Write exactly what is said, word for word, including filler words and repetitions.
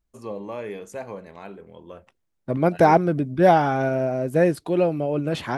والله يا سهوا يا معلم والله. طب ما انت يا عم بتبيع آه، زي كولا وما قلناش